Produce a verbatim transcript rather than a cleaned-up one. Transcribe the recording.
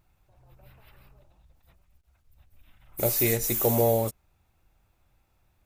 Así es, y como